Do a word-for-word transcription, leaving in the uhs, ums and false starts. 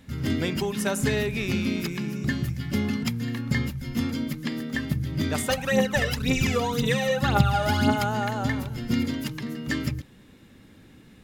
me impulsa a seguir. La sangre del río llevada